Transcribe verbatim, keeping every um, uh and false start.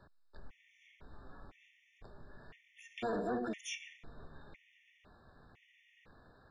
Выключи.